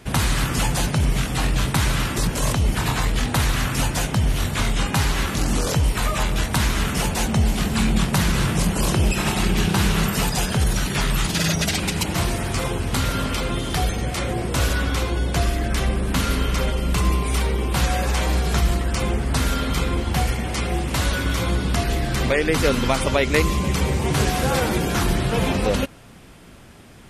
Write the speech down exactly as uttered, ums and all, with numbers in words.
Violation, tumaas sa bike lane.